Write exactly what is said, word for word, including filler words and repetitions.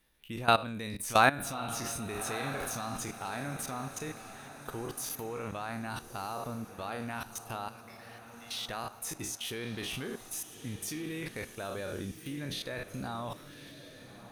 Wir haben den zweiundzwanzigsten Dezember zweitausendeinundzwanzig, kurz vor Weihnachtsabend, Weihnachtstag. Die Stadt ist schön beschmückt, in Zürich, ich glaube aber in vielen Städten auch.